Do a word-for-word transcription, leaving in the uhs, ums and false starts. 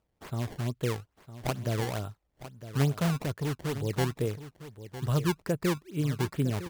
ᱥᱟᱶ ᱥᱟᱶᱛᱮ ᱟᱫ ᱫᱟᱲᱮᱭᱟᱜᱼᱟ ᱾ ᱱᱚᱝᱠᱟᱱ ᱪᱟᱹᱠᱨᱤ ᱠᱚ ᱵᱚᱫᱚᱞ ᱛᱮ ᱵᱷᱟᱹᱵᱤᱛ ᱠᱟᱛᱮᱫ ᱤᱧ ᱫᱩᱠᱷᱤᱧ